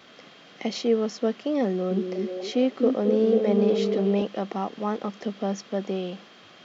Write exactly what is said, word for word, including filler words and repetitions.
as she was working alone she could only manage to make about one octopus per day